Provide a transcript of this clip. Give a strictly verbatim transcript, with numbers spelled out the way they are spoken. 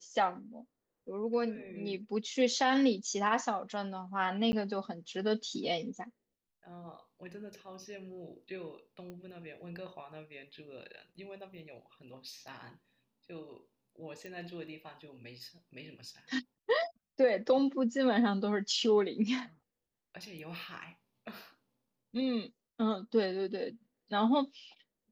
项目。如果你你对，不去山里其他小镇的话，那个就很值得体验一下。嗯，我真的超羡慕就东部那边温哥华那边住的人，因为那边有很多山，就我现在住的地方就没什没什么山，对，东部基本上都是丘陵。而且有海。嗯嗯，对对对。然后